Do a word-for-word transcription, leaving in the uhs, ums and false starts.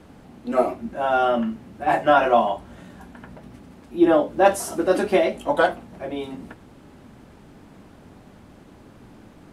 No. Um, not at all. You know, that's, but that's okay. Okay. I mean,